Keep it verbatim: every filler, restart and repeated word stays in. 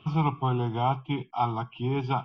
Fossero poi legati alla Chiesa